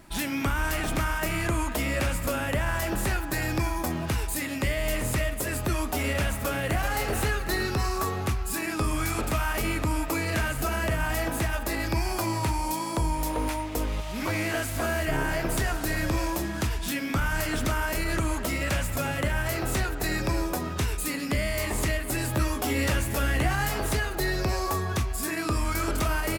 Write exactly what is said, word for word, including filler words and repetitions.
Сжимаешь мои руки, растворяемся в дыму. Сильнее сердце стуки, растворяемся в дыму. Целую твои губы, растворяемся в дыму. Мы растворяемся в дыму. Сжимаешь мои руки, растворяемся в дыму. Сильнее сердце стуки, растворяемся в дыму. Целую твои